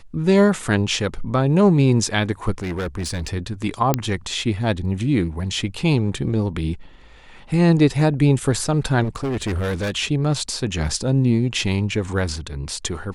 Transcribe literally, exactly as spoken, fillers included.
Their friendship by no means adequately represented the object she had in view when she came to Milby, and it had been for some time clear to her that she must suggest a new change of residence to her